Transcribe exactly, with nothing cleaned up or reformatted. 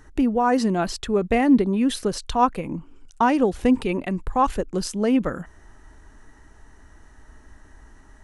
Be wise in us to abandon useless talking, idle thinking, and profitless labor.